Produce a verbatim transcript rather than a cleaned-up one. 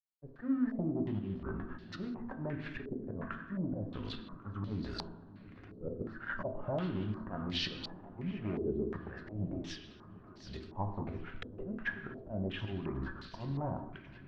Previously within England, Drake commenced shipping in two vessels as raiders. Of highly Spanish ships in the waters of the West Indies. It is possible to capture the Spanish holdings on land